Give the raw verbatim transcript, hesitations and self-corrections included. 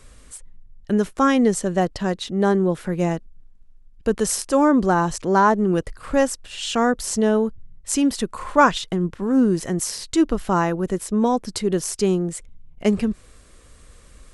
and the fineness of that touch none will forget. But the storm blast laden with crisp, sharp snow seems to crush and bruise and stupefy with its multitude of stings, and com-